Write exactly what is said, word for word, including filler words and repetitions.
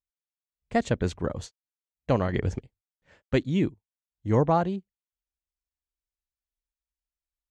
Ketchup is gross. Don't argue with me. But you, your body,